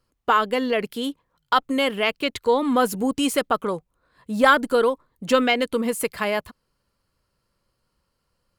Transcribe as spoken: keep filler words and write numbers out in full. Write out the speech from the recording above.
پاگل لڑکی۔ اپنے ریکٹ کو مضبوطی سے پکڑو۔ یاد کرو جو میں نے تمہیں سکھایا تھا۔